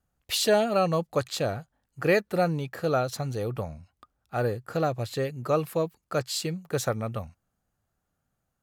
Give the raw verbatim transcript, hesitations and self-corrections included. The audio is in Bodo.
फिसा रान अफ कच्छआ ग्रेट राननि खोला-सानजायाव दं, आरो खोला फारसे गल्फ अफ कच्छसिम गोसारना दं।